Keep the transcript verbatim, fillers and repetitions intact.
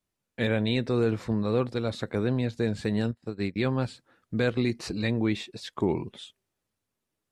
Era nieto del fundador de las academias de enseñanza de idiomas Berlitz Language Schools.